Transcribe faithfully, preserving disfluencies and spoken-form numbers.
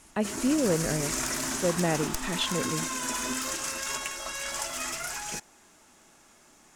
I feel in earth, said Maddie passionately.